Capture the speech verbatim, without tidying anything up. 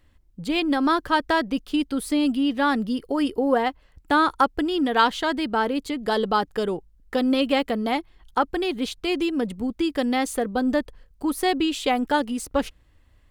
जे नमां खाता दिक्खी तुसें गी र्‌हानगी होई होऐ तां अपनी नराशा दे बारे च गल्ल बात करो, कन्नै गै कन्नै अपने रिश्ते दी मजबूती कन्नै सरबंधत कुसै बी शैंका गी स्पश्ट